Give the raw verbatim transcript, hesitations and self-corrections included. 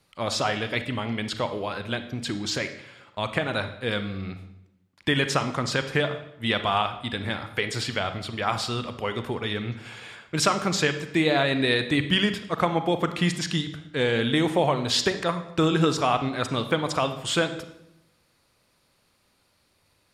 at sejle rigtig mange mennesker over Atlanten til U S A og Canada. Øhm, det er lidt samme koncept her. Vi er bare i den her fantasy-verden, som jeg har siddet og brygget på derhjemme. Men det samme koncept, det er, en, det er billigt at komme ombord på et kisteskib. Øh, leveforholdene stinker. Dødelighedsraten er sådan noget femogtredive procent.